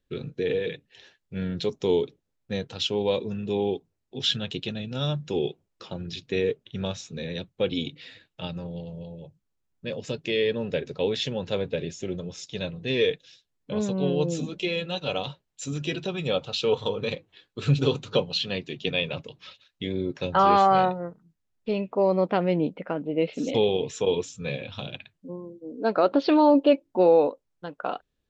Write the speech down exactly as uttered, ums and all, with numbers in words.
るんで、うん、ちょっとね、多少は運動をしなきゃいけないなと感じていますね。やっぱり、あのーね、お酒飲んだりとか、美味しいもの食べたりするのも好きなので、まあ、うんそこをうんうん。続けながら、続けるためには多少ね、運動とかもしないといけないなという感じですね。ああ、健康のためにって感じですね。そう、そうですね。はい。うん、なんか私も結構、なんか、